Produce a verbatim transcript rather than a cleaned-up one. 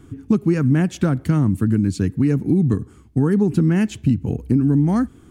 Look, we have Match dot com, for goodness sake. We have Uber. We're able to match people in remark.